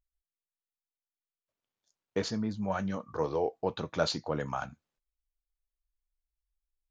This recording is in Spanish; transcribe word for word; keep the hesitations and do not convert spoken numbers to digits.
Ese mismo año rodó otro clásico alemán.